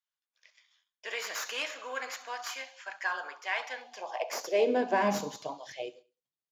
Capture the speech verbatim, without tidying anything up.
Er is een skeafergoedingspotje foar kalamiteiten troch ekstreme waarsomstannichheden.